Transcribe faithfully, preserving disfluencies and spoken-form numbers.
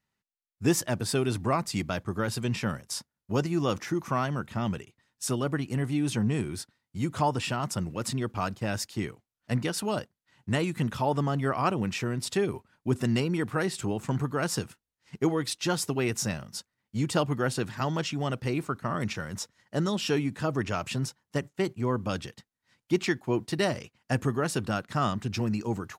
This episode is brought to you by Progressive Insurance. Whether you love true crime or comedy, celebrity interviews or news, you call the shots on what's in your podcast queue. And guess what? Now you can call them on your auto insurance too with the Name Your Price tool from Progressive. It works just the way it sounds. You tell Progressive how much you want to pay for car insurance, and they'll show you coverage options that fit your budget. Get your quote today at progressive dot com to join the over